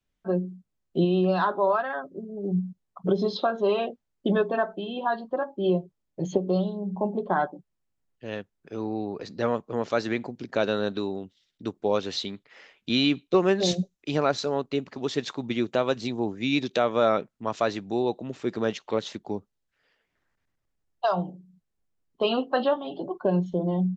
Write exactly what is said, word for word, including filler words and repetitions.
E agora o- eu preciso fazer quimioterapia e radioterapia. Vai ser bem complicado. É, eu, é uma, é uma fase bem complicada, né, do, do pós, assim. E, pelo menos Sim. em relação ao tempo que você descobriu, estava desenvolvido, estava uma fase boa, como foi que o médico classificou? Então, tem o estadiamento do câncer, né?